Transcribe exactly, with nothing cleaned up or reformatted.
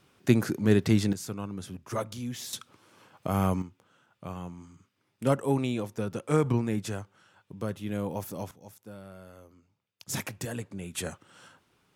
thinks meditation is synonymous with drug use, um, um, not only of the, the herbal nature, but, you know, of of, of the psychedelic nature.